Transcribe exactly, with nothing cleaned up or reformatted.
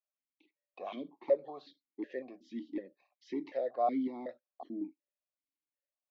Der Hauptcampus befindet sich in Setagaya-ku.